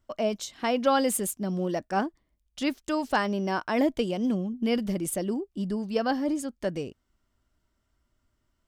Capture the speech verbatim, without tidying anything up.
H ಹೈಡ್ರಾಲಿಸಿಸ್‌ನ ಮೂಲಕ ಟ್ರಿಪ್ಟೊಫಾನಿನ ಅಳತೆಯನ್ನು ನಿರ್ಧರಿಸಲು ಇದು ವ್ಯವಹರಿಸುತ್ತದೆ.